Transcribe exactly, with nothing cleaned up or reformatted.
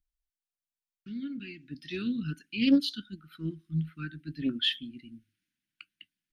Brân by it bedriuw hat ernstige gefolgen foar de bedriuwsfiering.